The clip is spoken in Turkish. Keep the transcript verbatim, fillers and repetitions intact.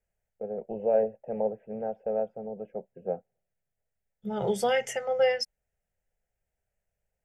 Böyle uzay temalı filmler seversen o da çok güzel. Ha, uzay temalı